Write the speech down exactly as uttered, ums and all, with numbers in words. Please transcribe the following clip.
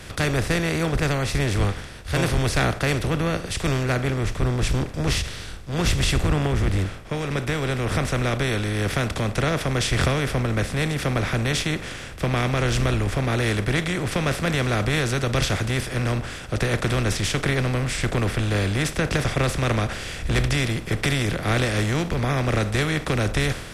القائمة الثانية يوم ثلاثة وعشرين جوان. خلينا نفهموا ساعة قائمة غدوة شكون هم اللاعبين وشكون مش مش مش باش يكونوا موجودين. هو المتداول انه الخمسه ملاعبيه اللي فاند كونترا، فما الشيخاوي، فما المثناني، فما الحناشي، فما عمار الجمل، وفما علي البريقي، وفما ثمانيه ملاعبيه زاد برشا حديث انهم تاكدوا لنا سي شكري انهم مش يكونوا في الليسته. ثلاثه حراس مرمى البديري، كرير، علاء ايوب، معاهم الرداوي، كوناتي،